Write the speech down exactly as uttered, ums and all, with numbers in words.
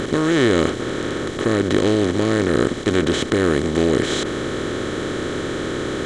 "Maria!" cried the old miner in a despairing voice.